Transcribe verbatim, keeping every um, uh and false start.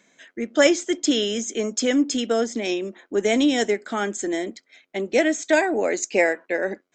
Replace the T's in Tim Tebow's name with any other consonant and get a Star Wars character.